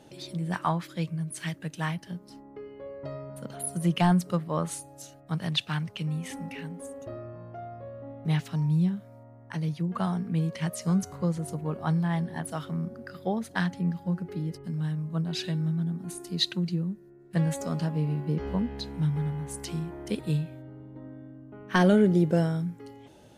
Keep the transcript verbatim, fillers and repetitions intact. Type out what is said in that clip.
dich in dieser aufregenden Zeit begleitet, sodass du sie ganz bewusst und entspannt genießen kannst. Mehr von mir, alle Yoga- und Meditationskurse sowohl online als auch im großartigen Ruhrgebiet in meinem wunderschönen Mama Namaste Studio findest du unter w w w punkt mama namaste punkt d e. Hallo du Liebe,